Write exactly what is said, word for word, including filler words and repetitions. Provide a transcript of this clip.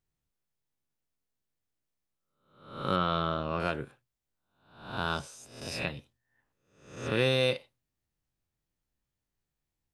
あー、わかる。あー、確かに。それ、